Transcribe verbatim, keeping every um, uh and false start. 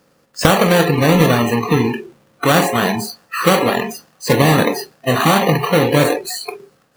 South American rangelands include grasslands, shrublands, savannas, and hot and cold deserts.